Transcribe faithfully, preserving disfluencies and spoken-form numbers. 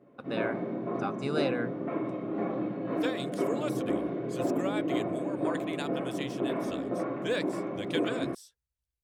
Up there. Talk to you later. Thanks for listening. Subscribe to get more marketing optimization insights. Fix the Convince.